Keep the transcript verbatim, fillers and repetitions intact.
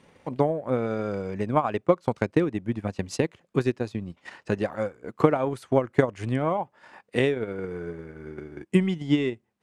dont euh, les Noirs à l'époque sont traités au début du vingtième siècle aux États-Unis. C'est-à-dire euh, Colehouse Walker junior est euh, humilié